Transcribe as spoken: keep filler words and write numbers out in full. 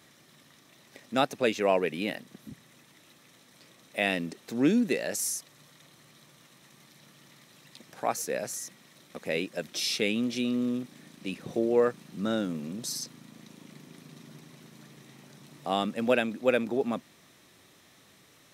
not the place you're already in. And through this process, okay, of changing the hormones, um, and what I'm, what I'm, what my